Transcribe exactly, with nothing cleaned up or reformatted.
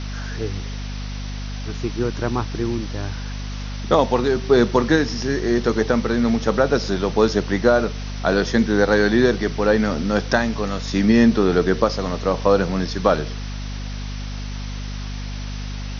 No sé qué otra más pregunta. No, ¿por qué, ¿por qué decís esto que están perdiendo mucha plata? ¿Se lo podés explicar al oyente de Radio Líder que por ahí no, no está en conocimiento de lo que pasa con los trabajadores municipales?